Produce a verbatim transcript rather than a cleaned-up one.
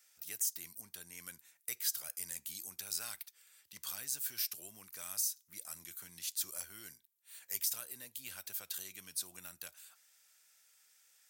jetzt dem Unternehmen Extra Energie untersagt, die Preise für Strom und Gas wie angekündigt zu erhöhen. Extra Energie hatte Verträge mit sogenannter